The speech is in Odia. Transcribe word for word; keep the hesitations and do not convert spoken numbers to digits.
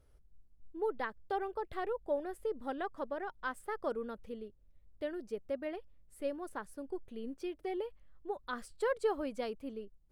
ମୁଁ ଡାକ୍ତରଙ୍କ ଠାରୁ କୌଣସି ଭଲ ଖବର ଆଶା କରୁନଥିଲି, ତେଣୁ ଯେତେବେଳେ ସେ ମୋ ଶାଶୁଙ୍କୁ କ୍ଲିନ୍ ଚିଟ୍ ଦେଲେ, ମୁଁ ଆଶ୍ଚର୍ଯ୍ୟ ହୋଇଯାଇଥିଲି।